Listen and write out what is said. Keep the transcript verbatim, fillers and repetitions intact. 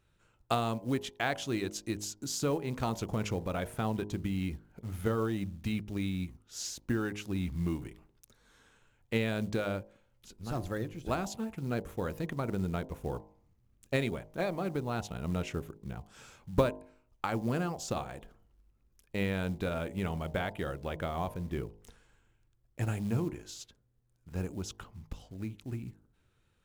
Um, which actually, it's it's so inconsequential, but I found it to be very deeply spiritually moving. And uh, sounds very interesting. Last night or the night before? I think it might have been the night before. Anyway, it might have been last night. I'm not sure for now. But I went outside, and uh, you know, in my backyard, like I often do, and I noticed that it was completely